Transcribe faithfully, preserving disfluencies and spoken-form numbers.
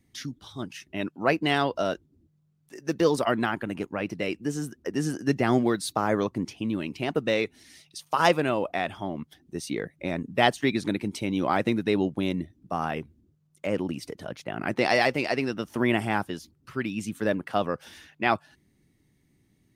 to punch. And right now, uh, the Bills are not going to get right today. This is this is the downward spiral continuing. Tampa Bay is five and oh at home this year, and that streak is going to continue. I think that they will win by at least a touchdown. I think I, I think I think that the three and a half is pretty easy for them to cover. Now,